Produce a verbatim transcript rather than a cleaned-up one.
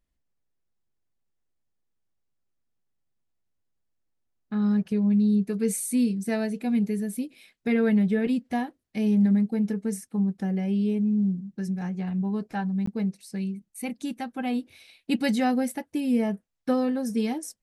Ah, qué bonito. Pues sí, o sea, básicamente es así. Pero bueno, yo ahorita eh, no me encuentro pues como tal ahí en, pues allá en Bogotá, no me encuentro, estoy cerquita por ahí. Y pues yo hago esta actividad todos los días.